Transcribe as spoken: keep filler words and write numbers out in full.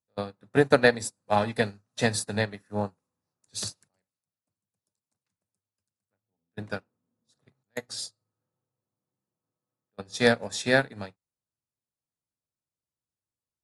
uh, the printer name is, uh, you can change the name if you want. Just printer. Click next. You want share or share in my